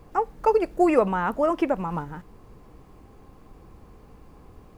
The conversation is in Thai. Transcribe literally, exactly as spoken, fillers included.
เอ้าก็กูอยู่กับหมากูต้องคิดแบบหมาหมา